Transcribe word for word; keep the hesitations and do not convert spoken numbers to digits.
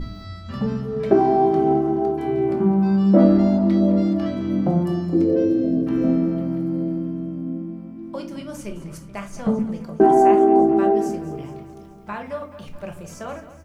Hoy tuvimos el gustazo de conversar con Pablo Segura. Pablo es profesor